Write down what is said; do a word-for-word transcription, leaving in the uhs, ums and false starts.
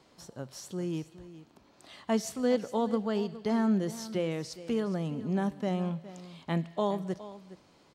of sleep. I slid all the way down the stairs, feeling nothing, and all the